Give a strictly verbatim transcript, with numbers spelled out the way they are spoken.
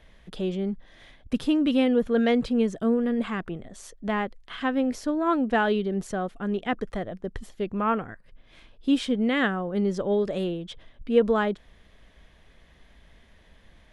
occasion, the king began with lamenting his own unhappiness, that, having so long valued himself on the epithet of the Pacific monarch, he should now, in his old age, be obliged